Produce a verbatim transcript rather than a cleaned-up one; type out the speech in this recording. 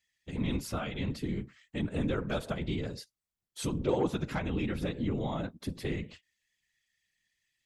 and insight into and, and their best ideas. So those are the kind of leaders that you want to take